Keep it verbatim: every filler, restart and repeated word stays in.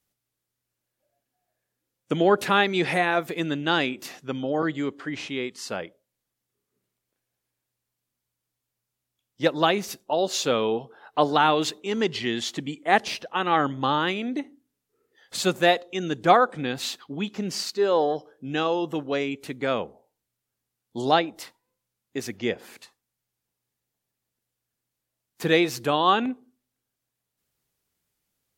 The more time you have in the night, the more you appreciate sight. Yet light also allows images to be etched on our mind so that in the darkness we can still know the way to go. Light is a gift. Today's dawn